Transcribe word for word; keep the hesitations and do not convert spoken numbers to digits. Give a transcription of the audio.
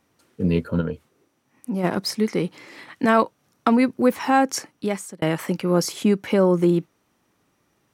in the economy. Yeah, absolutely. Now, and we we've heard yesterday, I think it was Hugh Pill, the